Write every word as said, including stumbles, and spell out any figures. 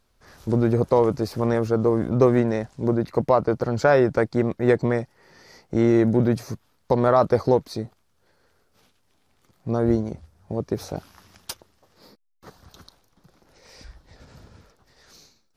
Будуть готуватись вони вже до, до війни, будуть копати траншеї, такі як ми, і будуть помирати хлопці на війні. От і все.